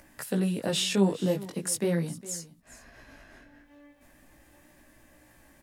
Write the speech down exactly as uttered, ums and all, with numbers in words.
Thankfully a short-lived experience.